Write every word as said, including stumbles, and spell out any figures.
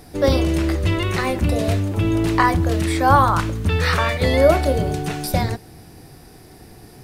Think. I did. I good job. How do you do?